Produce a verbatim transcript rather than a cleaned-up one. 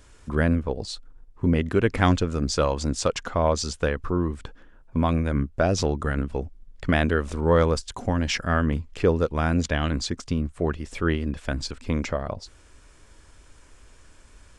Grenvilles, who made good account of themselves in such cause as they approved, among them Basil Grenville, commander of the Royalist Cornish army, killed at Lansdowne in sixteen forty-three in defence of King Charles.